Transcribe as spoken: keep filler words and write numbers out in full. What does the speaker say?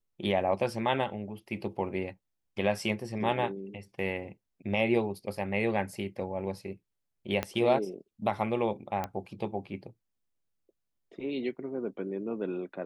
Y a la otra semana un gustito por día. Y a la siguiente semana, Sí, este, medio gusto, o sea, medio gansito o algo así. Y así vas sí, bajándolo a poquito a poquito. sí, yo creo que dependiendo del